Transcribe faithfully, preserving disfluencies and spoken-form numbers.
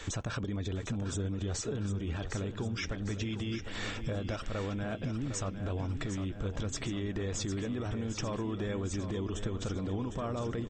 ساته خبري مجله کې موزه نوریاس نوري هر کله کوم شپږ بجې دي د خبرونه نیم ساعت دوام کوي. په ترڅ کې د سویډن د بهرنیو چارو د وزیر د ورسته څرګندونو په اړه اوري